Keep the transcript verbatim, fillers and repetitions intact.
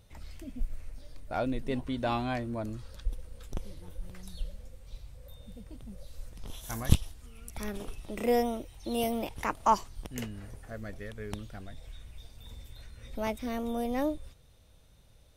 tạo này tiền pi đòn ngay mìnhทำไหมทำเรื่องเนียงเนี่ยกลับออกอืมใครมาเจอเรื่องทำไหมทำไมทำมือนั้น